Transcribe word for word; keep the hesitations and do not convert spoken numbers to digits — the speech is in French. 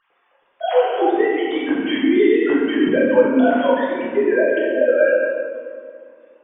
Pour cette viticulture et les cultures d'agrumes à proximité de la ville d'Anoël.